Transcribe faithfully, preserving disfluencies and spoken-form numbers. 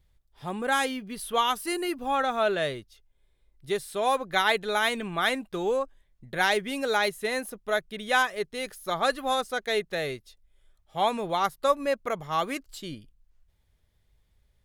हमरा ई विश्वासे नहि भऽ रहल अछि जे सब गाइडलाइन मानितो ड्राइविंग लाइसेंस प्रक्रिया एतेक सहज भऽ सकैत अछि। हम वास्तवमे प्रभावित छी!